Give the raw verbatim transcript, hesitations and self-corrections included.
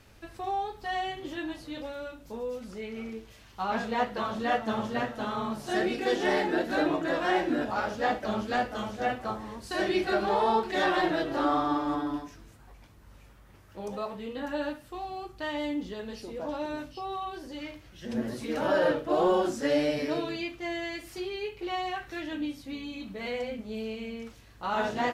Fontaine, je me suis reposée. Ah, je l'attends, je l'attends, je l'attends. Celui que j'aime, que mon cœur aime. Ah, je l'attends, je l'attends, je l'attends. Celui que mon cœur aime tant. Au bord d'une fontaine, je me suis reposée. Je me suis reposée. L'eau était si claire que je m'y suis baignée. Ah, je